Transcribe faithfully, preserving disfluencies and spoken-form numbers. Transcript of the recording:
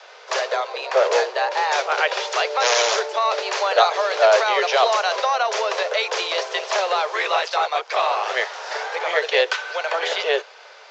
I just like my teacher taught me when I heard the crowd applaud. I thought I was an atheist until I realized I'm a god. Come here. Come here, kid. When I heard shit.